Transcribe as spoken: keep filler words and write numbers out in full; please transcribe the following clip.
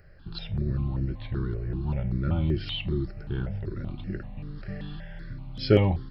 It's more material. You want a nice smooth path around here. So